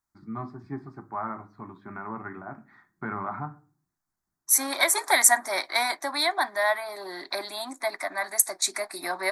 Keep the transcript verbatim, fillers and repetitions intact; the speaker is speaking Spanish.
No sé si eso se pueda solucionar o arreglar, pero ajá. Sí, es interesante. Eh, te voy a mandar el, el link del canal de esta chica que yo veo.